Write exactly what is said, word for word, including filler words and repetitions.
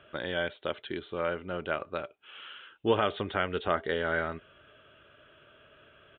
A I stuff too, so I have no doubt that we'll have some time to talk A I on